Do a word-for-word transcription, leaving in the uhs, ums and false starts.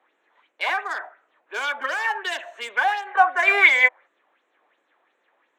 ever, the grandest event of the year.